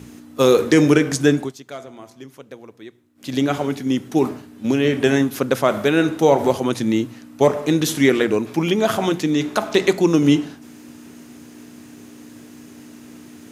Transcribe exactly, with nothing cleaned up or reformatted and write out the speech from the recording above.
démb rek gis nañ ko ci Casamance li mu fa développé yëpp ci li nga xamante ni pôle mu ne danañ fa defaat beneen port boo xamante ni port industriel lay doon pour li nga xamante ni capter économie